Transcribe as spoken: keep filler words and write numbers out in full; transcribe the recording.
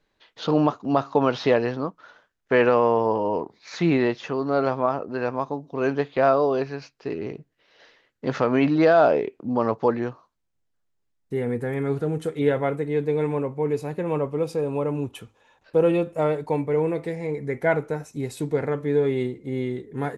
son más, más comerciales, ¿no? Pero sí, de hecho, una de las más, de las más concurrentes que hago es este, en familia, eh, Monopolio. Sí, a mí también me gusta mucho. Y aparte que yo tengo el Monopolio, sabes que el Monopolio se demora mucho. Pero yo a ver, compré uno que es en- de cartas y es súper rápido y, y más,